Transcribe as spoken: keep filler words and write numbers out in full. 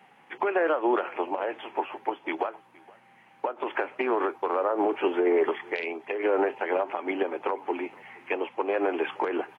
La escuela era dura, los maestros por supuesto igual. ¿Cuántos castigos recordarán muchos de los que integran esta gran familia Metrópoli que nos ponían en la escuela?